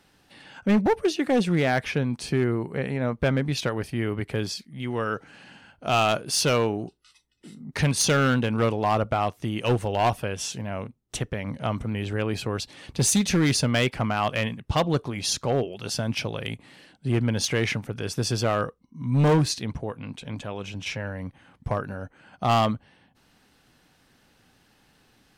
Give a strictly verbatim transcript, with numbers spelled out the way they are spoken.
I mean, what was your guys' reaction to, you know, Ben, maybe start with you because you were uh, so concerned and wrote a lot about the Oval Office, you know, tipping um, from the Israeli source, to see Theresa May come out and publicly scold, essentially, the administration for this. This is our most important intelligence sharing partner. Um,